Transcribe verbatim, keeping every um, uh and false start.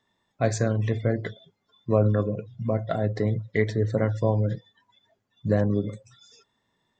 I certainly felt vulnerable, but I think it's different for me than women.